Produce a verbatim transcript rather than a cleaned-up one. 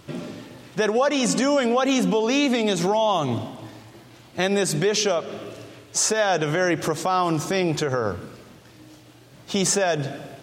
that what he's doing, what he's believing is wrong. And this bishop said a very profound thing to her. He said,